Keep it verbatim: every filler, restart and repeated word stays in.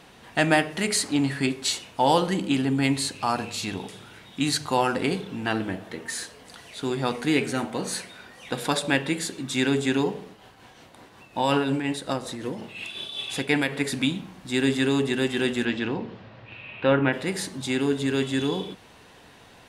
A matrix in which all the elements are zero is called a null matrix. So we have three examples. The first matrix zero zero, all elements are zero. Second matrix B zero zero zero zero zero zero. Third matrix zero zero zero